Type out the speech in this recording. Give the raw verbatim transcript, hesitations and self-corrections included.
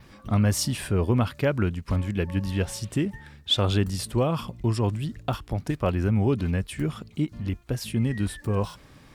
Un massif remarquable du point de vue de la biodiversité, chargé d'histoire, aujourd'hui arpenté par les amoureux de nature et les passionnés de sport.